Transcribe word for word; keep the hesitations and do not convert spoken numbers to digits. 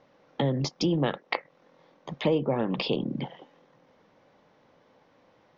and D-Mac, the Playground King.